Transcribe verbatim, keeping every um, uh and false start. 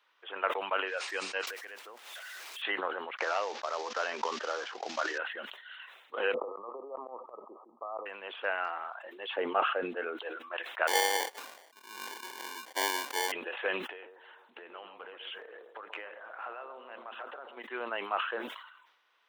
en la convalidación del decreto, sí nos hemos quedado para votar en contra de su convalidación. Eh, pero no queríamos participar en esa en esa imagen del, del mercadeo indecente de nombres, eh, porque ha dado una imagen, ha transmitido una imagen